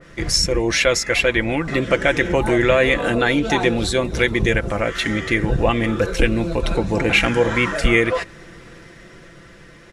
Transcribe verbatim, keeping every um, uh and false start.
Să așa de mult. Din păcate, podul Iulaie, înainte de muzeon, trebuie de reparat cimitirul. Oameni bătrâni nu pot coborî și am vorbit ieri